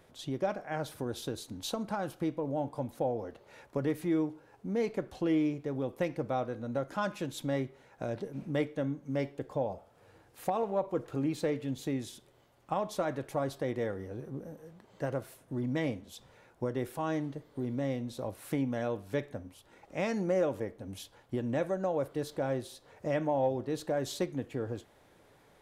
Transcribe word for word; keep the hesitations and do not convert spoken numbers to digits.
So you got to ask for assistance. Sometimes people won't come forward, but if you make a plea, they will think about it, and their conscience may uh, make them make the call. Follow up with police agencies outside the tri-state area that have remains, where they find remains of female victims and male victims. You never know if this guy's M O, this guy's signature has